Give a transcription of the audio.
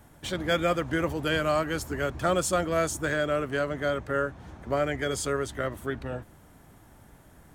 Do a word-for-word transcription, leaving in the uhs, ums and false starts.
Got another beautiful day in August. They got a ton of sunglasses to hand out. If you haven't got a pair, come on and get a service, grab a free pair.